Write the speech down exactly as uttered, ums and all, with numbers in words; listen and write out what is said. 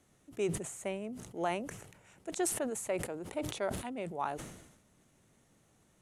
be the same length, but just for the sake of the picture, I made Y